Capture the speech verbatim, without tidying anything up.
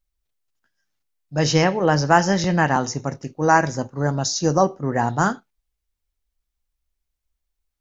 Vegeu les bases generals i particulars de programació del programa.